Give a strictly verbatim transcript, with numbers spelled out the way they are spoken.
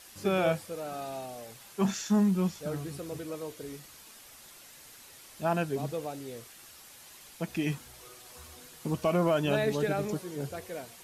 Se. To jsem dostal. Já už bych se mohl být level tři. Já nevím. Ladování. Taky. Nebo tadování. Ne, ještě raz musím jít, sakra.